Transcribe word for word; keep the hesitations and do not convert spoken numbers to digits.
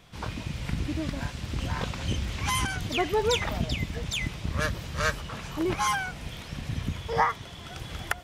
बघ बघ बघ खाली